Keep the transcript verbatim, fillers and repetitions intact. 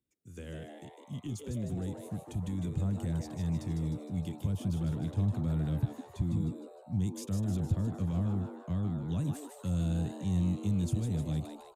there. It's been great for, to do the podcast and to, we get questions about it, we talk about it, uh, to make Star Wars a part of our our life uh, in in this way of like,